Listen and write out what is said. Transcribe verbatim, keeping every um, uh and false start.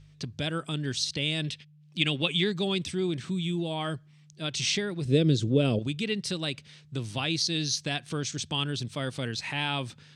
to better understand, you know, what you're going through and who you are, uh, to share it with them as well. We get into like the vices that first responders and firefighters have,